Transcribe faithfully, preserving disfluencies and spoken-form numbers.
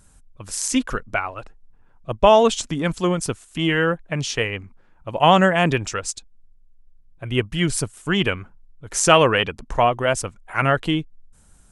of secret ballot, abolished the influence of fear and shame, of honor and interest, and the abuse of freedom accelerated the progress of anarchy